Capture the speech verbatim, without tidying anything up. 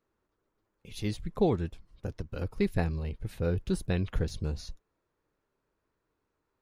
It is recorded that the Berkeley family preferred to spend Christmas.